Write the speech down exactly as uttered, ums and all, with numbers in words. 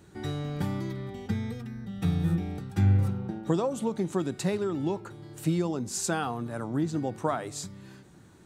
For those looking for the Taylor look, feel, and sound at a reasonable price,